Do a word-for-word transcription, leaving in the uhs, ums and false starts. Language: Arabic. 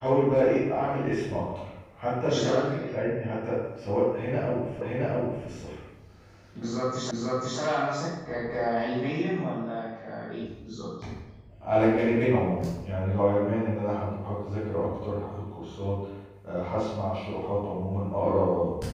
حاول بقى ايه اعمل اسم اكتر، حتى بالظبط بالظبط تساعدني، حتى سواء هنا او في هنا او في السفر. بالظبط بالظبط تشتغل على نفسك ك- كعلميا ولا كايه بالظبط؟ على الجانبين عموما، يعني لو علميا ان انا هاخد هذاكر اكتر، هاخد كورسات، آه، هسمع شروحات عموما، اقرا